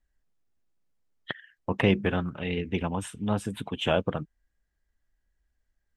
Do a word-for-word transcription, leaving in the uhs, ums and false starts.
Ok, pero eh, digamos, no has escuchado de pronto.